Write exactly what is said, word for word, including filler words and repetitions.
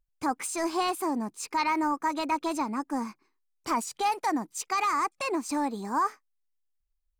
特殊兵装の力のおかげだけじゃなく、タシケントの力あっての勝利よ。